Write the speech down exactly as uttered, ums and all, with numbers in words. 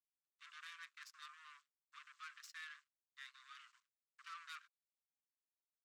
ɓeɗo rena kesngal o waɗa balɗe seeɗa ƴeewa wara ɗum kutal ngal